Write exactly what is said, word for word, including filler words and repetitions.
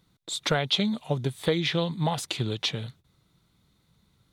Stretching of the facial musculature.